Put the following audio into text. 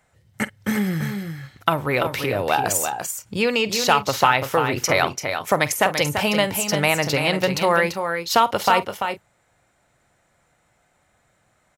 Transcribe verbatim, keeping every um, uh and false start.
A real, a P O S. Real P O S. You need you Shopify, need Shopify for, retail. for retail. From accepting, From accepting payments, payments to managing, to managing inventory, inventory, Shopify, Shopify